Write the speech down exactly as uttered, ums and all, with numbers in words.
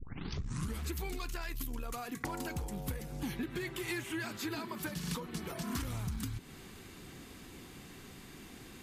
Chifunga chaitsula bali ponta konfe. The big issue ya chila ma fek konda.